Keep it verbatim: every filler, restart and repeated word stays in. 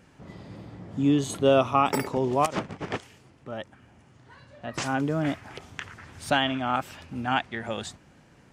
use the hot and cold water. But that's how I'm doing it. Signing off, not your host.